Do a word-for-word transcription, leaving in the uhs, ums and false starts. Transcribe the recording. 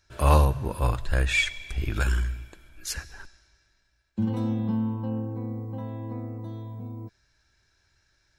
آب و آتش پیوند زدم.